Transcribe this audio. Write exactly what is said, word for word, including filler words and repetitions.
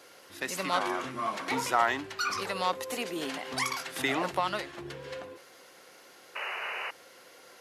Festival. Idemo. Dizajn. Idemo tribine. Film. Da ponovim.